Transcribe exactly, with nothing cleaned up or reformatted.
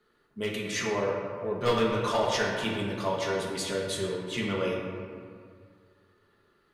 making sure we're building the culture and keeping the culture as we start to accumulate